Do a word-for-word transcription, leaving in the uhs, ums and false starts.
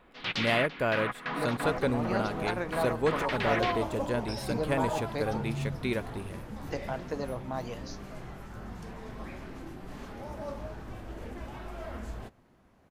ਨਿਆਂਇਕ ਕਾਰਜ ਸੰਸਦ ਕਾਨੂੰਨ ਬਣਾ ਕੇ ਸਰਵਉੱਚ ਅਦਾਲਤ ਦੇ ਜੱਜਾਂ ਦੀ ਸੰਖਿਆ ਨਿਸ਼ਚਿਤ ਕਰਨ ਦੀ ਸ਼ਕਤੀ ਰੱਖਦੀ ਹੈ।